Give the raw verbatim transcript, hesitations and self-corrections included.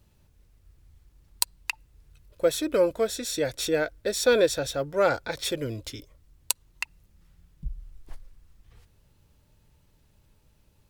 Kwasi Dɔnkɔ sisi akyea ɛsiane sasabro a akye no nti.